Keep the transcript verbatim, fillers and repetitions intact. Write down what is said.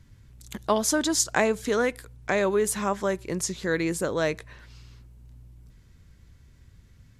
Also, just, I feel like I always have, like, insecurities that, like,